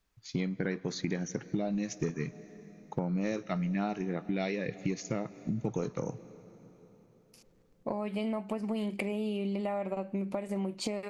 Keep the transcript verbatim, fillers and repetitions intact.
Siempre hay posibilidades de hacer planes desde comer, caminar, ir a la playa, de fiesta, un poco de todo. Oye, no, pues muy increíble, la verdad me parece muy chévere